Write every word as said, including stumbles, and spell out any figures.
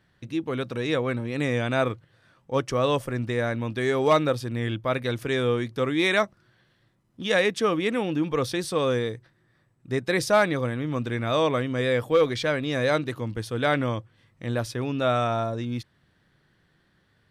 El equipo el otro día, bueno, viene de ganar ocho a dos frente al Montevideo Wanderers en el Parque Alfredo Víctor Viera. Y ha hecho, viene un, de un proceso de, de tres años con el mismo entrenador, la misma idea de juego que ya venía de antes con Pesolano en la segunda división.